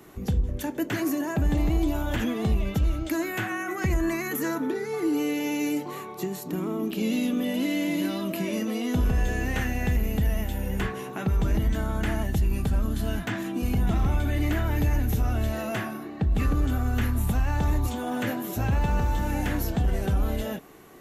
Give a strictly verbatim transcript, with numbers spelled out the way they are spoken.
Type of things that happen in your dreams. Girl, you're right where you need to be. Just don't keep me, don't keep me waiting. I've been waiting all night to get closer. Yeah, you already know I got it for you. You know the vibes, know the vibes. Put it on ya.